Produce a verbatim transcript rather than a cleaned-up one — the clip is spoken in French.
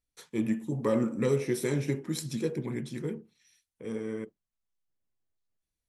Et du coup, bah, là, je sais un jeu plus direct, moi je dirais. Euh,